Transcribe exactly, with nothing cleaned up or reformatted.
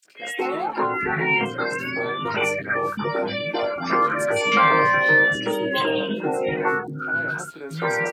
Hast du denn schon